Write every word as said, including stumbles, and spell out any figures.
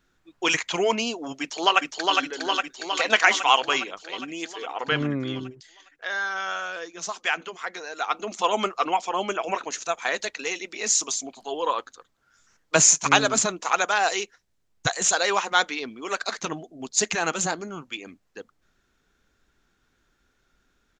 والكتروني وبيطلع لك بيطلع لك بيطلع لك بيطلع لك كانك عايش في عربيه، فاهمني؟ في عربيه من البيت. آه يا صاحبي عندهم حاجه، عندهم فرامل، انواع فرامل عمرك ما شفتها في حياتك، اللي هي الاي بي اس بس متطوره اكتر. بس تعالى مثلا تعالى بقى ايه، اسال اي واحد معاه بي ام يقول لك اكتر موتوسيكل انا بزهق منه البي ام ده.